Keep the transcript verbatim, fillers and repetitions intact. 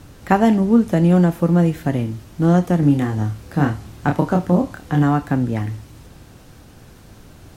Cada núvol tenia una forma diferent, no determinada, que, a poc a poc, anava canviant.